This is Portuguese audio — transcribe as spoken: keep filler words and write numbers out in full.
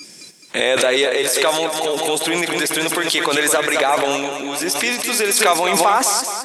É, daí eles ficavam construindo e destruindo porque quando eles abrigavam os espíritos, eles ficavam em paz.